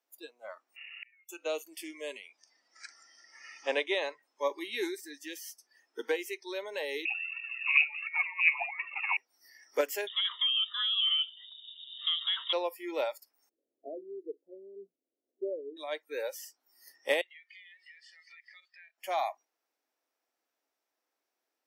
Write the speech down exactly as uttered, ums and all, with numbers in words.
in there. It's a dozen too many. And again, what we used is just the basic lemonade. But since still a few left, I'll use a pan spray like this, and you can just simply coat that top.